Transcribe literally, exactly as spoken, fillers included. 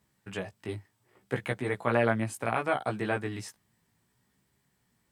progetti per capire qual è la mia strada al di là degli st-